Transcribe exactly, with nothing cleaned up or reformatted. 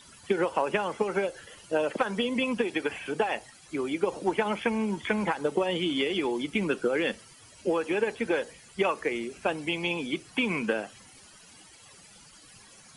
就是好像说是，呃，范冰冰对这个时代有一个互相生生产的关系，也有一定的责任。我觉得这个要给范冰冰一定的